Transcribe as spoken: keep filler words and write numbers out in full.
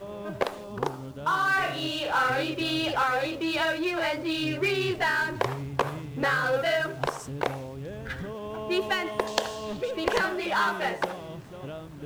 R E R E B R E B O U N D, rebound. Malibu. Defense. Become the offense.